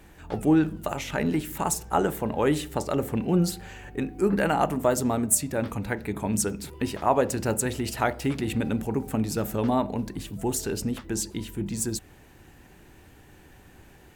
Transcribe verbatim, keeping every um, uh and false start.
Obwohl wahrscheinlich fast alle von euch, fast alle von uns in irgendeiner Art und Weise mal mit Zeta in Kontakt gekommen sind. Ich arbeite tatsächlich tagtäglich mit einem Produkt von dieser Firma und ich wusste es nicht, bis ich für dieses